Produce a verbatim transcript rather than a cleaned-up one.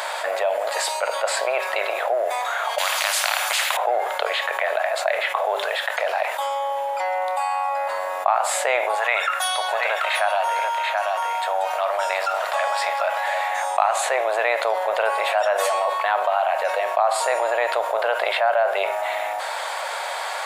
जाऊं जिस पर तस्वीर तेरी हो, और ऐसा इश्क हो तो इश्क कहलाए, ऐसा इश्क हो तो इश्क कहलाए। पास से गुजरे तो कुदरत इशारा दे, इशारा दे जो नॉर्मल डेज में होता है उसी पर। पास से गुजरे तो कुदरत इशारा दे, हम अपने आप बाहर आ जाते हैं। पास से गुजरे तो कुदरत इशारा दे,